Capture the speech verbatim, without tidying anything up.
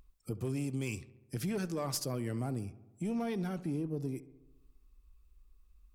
But believe me, if you had lost all your money, you might not be able to